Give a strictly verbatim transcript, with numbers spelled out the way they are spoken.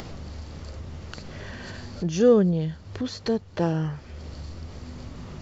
jony пустота